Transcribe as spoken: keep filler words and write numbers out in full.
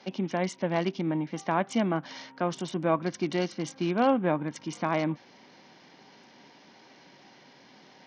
nekim zaista velikim manifestacijama kao što su Beogradski jazz festival, Beogradski sajam